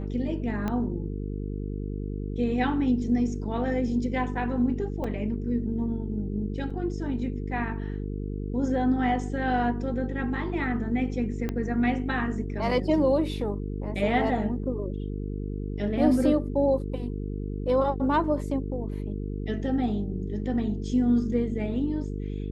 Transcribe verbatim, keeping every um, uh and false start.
Que legal. Porque realmente na escola a gente gastava muita folha, aí não, não, não tinha condições de ficar usando essa toda trabalhada, né? Tinha que ser coisa mais básica Era de mesmo. luxo. Essa era Era? muito luxo. Eu E lembro, ursinho puff. Eu amava ursinho puff. eu também, eu também tinha uns desenhos